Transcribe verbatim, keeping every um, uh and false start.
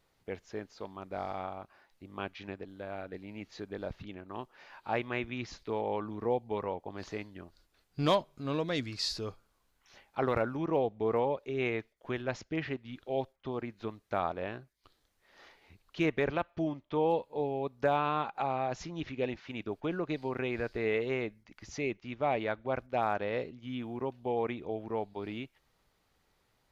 per sé, insomma, da l'immagine del- dell'inizio e della fine, no? Hai mai visto l'uroboro come segno? No, non l'ho mai visto. Allora, l'uroboro è quella specie di otto orizzontale che per l'appunto oh, dà, ah, significa l'infinito. Quello che vorrei da te è d- se ti vai a guardare gli urobori o urobori